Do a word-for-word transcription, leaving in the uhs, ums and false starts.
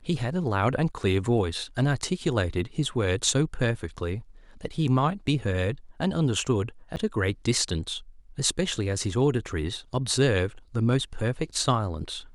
He had a loud and clear voice, and articulated his words so perfectly that he might be heard and understood at a great distance, especially as his auditories observed the most perfect silence.